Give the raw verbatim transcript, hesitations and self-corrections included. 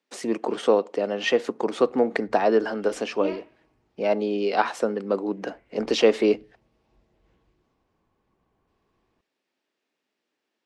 سيب الكورسات، يعني انا شايف الكورسات ممكن تعادل هندسة شوية، يعني احسن من المجهود ده. انت شايف ايه؟